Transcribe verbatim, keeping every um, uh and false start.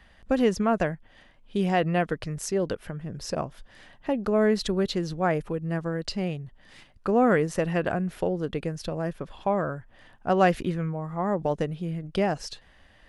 But his mother, he had never concealed it from himself, had glories to which his wife would never attain, glories that had unfolded against a life of horror, a life even more horrible than he had guessed.